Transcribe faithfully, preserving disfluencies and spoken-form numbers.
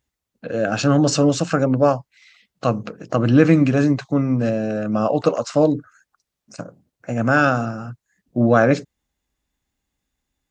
آه، عشان هم الصالون والسفرة جنب بعض. طب طب الليفنج لازم تكون آه، مع اوضه الاطفال. ف- يا جماعه. وعرفت